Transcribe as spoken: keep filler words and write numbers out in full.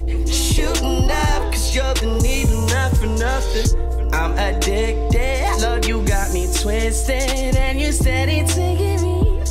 Shooting up, cause you're the needle, not for nothing. I'm addicted, love you got me twisted, and you steady taking me